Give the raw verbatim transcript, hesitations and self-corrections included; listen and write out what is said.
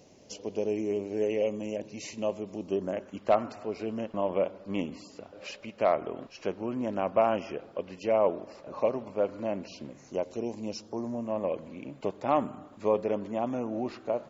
Gospodarujemy jakiś nowy budynek i tam tworzymy nowe miejsca. W szpitalu, szczególnie na bazie oddziałów chorób wewnętrznych, jak również pulmonologii, to tam wyodrębniamy łóżka